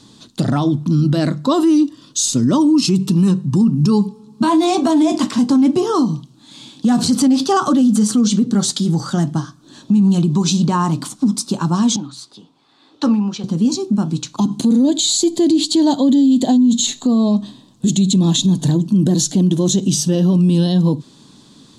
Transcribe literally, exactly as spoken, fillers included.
Trautenbergovi sloužit nebudu. Bané, bané, takhle to nebylo. Já přece nechtěla odejít ze služby pro skývu chleba. My měli boží dárek v úctě a vážnosti. To mi můžete věřit, babičko. A proč si tedy chtěla odejít, Aničko? Vždyť máš na Trautenberském dvoře i svého milého